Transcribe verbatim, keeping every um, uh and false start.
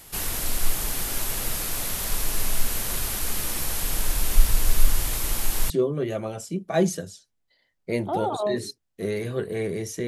Lo llaman así, paisas. Oh, Entonces, eh, eh, ese